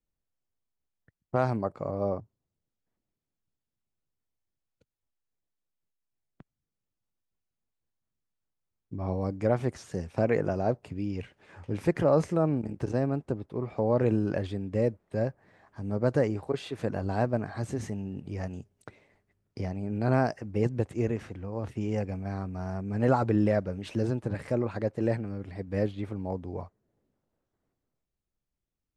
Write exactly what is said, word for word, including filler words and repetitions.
فاهمك اه. ما هو الجرافيكس فرق الالعاب كبير. والفكره اصلا انت زي ما انت بتقول حوار الاجندات ده، اما بدأ يخش في الالعاب انا حاسس ان يعني يعني ان انا بقيت بتقرف، اللي هو في ايه يا جماعه، ما ما نلعب اللعبه، مش لازم تدخلوا الحاجات اللي احنا ما بنحبهاش دي في الموضوع.